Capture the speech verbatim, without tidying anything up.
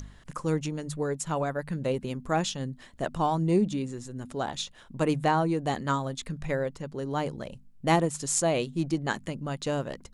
The clergyman's words, however, convey the impression that Paul knew Jesus in the flesh, but he valued that knowledge comparatively lightly. That is to say, he did not think much of it.